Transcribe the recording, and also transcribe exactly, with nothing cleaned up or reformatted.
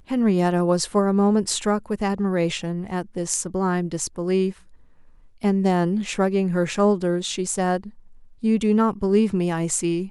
Henrietta was for a moment struck with admiration at this sublime disbelief, and then, shrugging her shoulders, she said, "You do not believe me, I see.